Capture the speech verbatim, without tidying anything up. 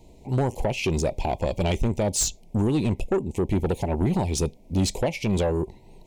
more questions that pop up. And I think that's really important for people to kind of realize that these questions are